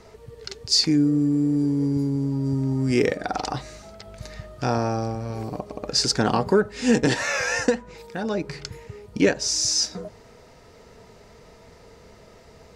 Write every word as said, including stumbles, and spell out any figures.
to... yeah. Uh, this is kind of awkward. Can I, like... yes.